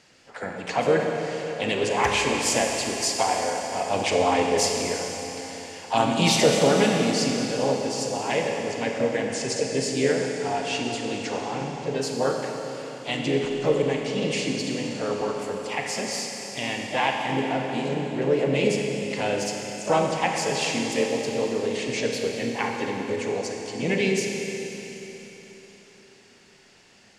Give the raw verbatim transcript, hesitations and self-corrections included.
currently covered, and it was actually set to expire uh, of July this year. Um, Easter Furman, who you see in the middle of this slide, was my program assistant this year. Uh, she was really drawn to this work, and due to COVID nineteen, she was doing her work from Texas, and that ended up being really amazing because from Texas, she was able to build relationships with impacted individuals and communities.